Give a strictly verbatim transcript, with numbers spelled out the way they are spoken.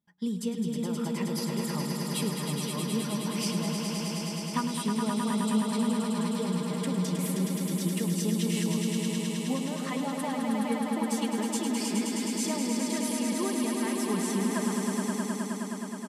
利坚米勒和他的随从去劝求耶和华施恩。他们询问万军之耶和华殿里的众祭司以及众先知说：“我们还要在你们原父亲和进食，像我们这许多年来所行的吗？”